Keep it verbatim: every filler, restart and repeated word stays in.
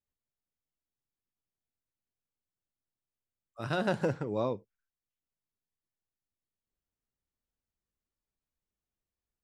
Ajá, wow.